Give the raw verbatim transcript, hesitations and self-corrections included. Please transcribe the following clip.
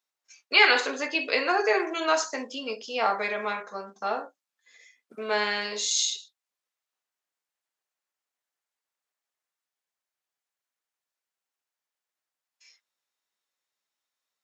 Yeah, nós estamos aqui, nós até temos no nosso cantinho aqui à beira-mar plantado, mas